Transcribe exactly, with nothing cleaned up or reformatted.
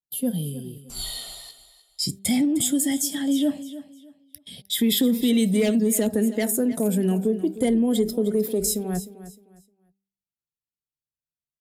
Et... J'ai tellement de choses à dire à les gens. Je fais chauffer les D M de certaines personnes quand je n'en peux plus tellement j'ai trop de réflexions à faire.